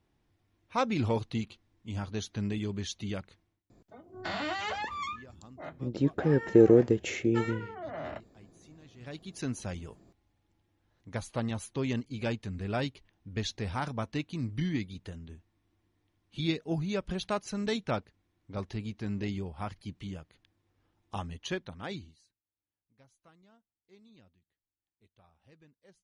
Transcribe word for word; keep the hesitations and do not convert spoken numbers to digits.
Habil hortik, ihardesten dio bestiak. Dika pterode txide. Eraikitzen zaio. Gaztainaztoien igaiten delaik, beste har batekin bu egiten du. Hie ohia prestatzen deitak, galt egiten deio harkipiak. Ametxetan aiz. Gaztaina enia duk, eta heben ez